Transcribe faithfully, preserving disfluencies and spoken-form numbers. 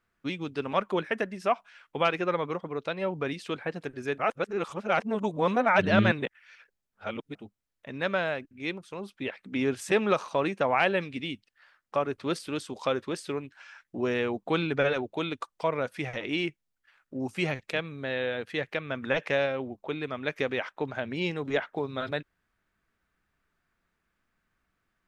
والدنمارك والحتت دي صح، وبعد كده لما بيروحوا بريطانيا وباريس والحتت اللي زي دي بس الخطر عادي ومنعد مم. امن هلو انما جيم اوف ثرونز بيرسم لك خريطه وعالم جديد، قاره ويستروس وقاره ويسترون و- وكل بلد وكل قاره فيها ايه، وفيها كم فيها كم مملكه، وكل مملكه بيحكمها مين وبيحكم ممالك